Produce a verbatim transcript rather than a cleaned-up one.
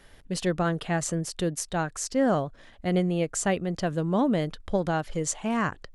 Mister Boncassen stood stock still, and in the excitement of the moment pulled off his hat.